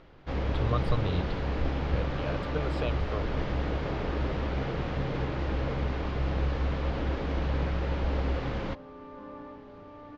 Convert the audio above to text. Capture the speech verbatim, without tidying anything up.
Two months on the eighteen. Yeah, it's been the same for...